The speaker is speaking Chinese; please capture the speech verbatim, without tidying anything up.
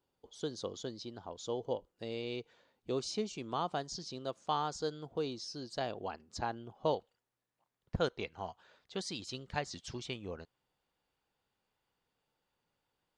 顺手顺心好收获。诶，有些许麻烦事情的发生会是在晚餐后，特点、哦、就是已经开始出现有人